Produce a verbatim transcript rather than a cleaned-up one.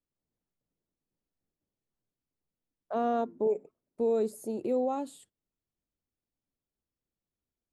Ah, po- pois sim, eu acho.